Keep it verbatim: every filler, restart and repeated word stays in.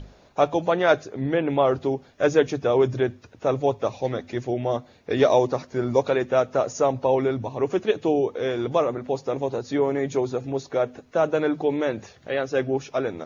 akkumpanjat minn martu eżerċitaw id-dritt tal-vot tagħhom hekk kif huma jaqgħu taħt il-lokalità ta' San Pawl il-Baħru. Fi triqtu l-barra mill-post tal-votazzjoni Joseph Muscat ta' dan il-kumment ejja nsegwux għalinna.